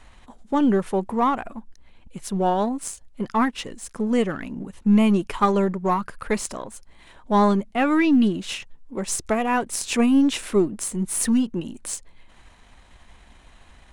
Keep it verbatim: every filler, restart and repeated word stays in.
a wonderful grotto, its walls and arches glittering with many-colored rock crystals, while in every niche were spread out strange fruits and sweetmeats.